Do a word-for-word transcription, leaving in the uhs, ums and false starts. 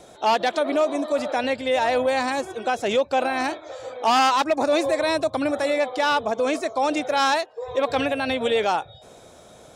Doctor Vinod बिंद को जिताने के लिए आए हुए हैं, उनका सहयोग कर रहे हैं। आ, आप लोग भदोही से देख रहे हैं तो कमेंट में बताइएगा क्या भदोही से कौन जीत रहा है, ये कमेंट करना नहीं भूलिएगा।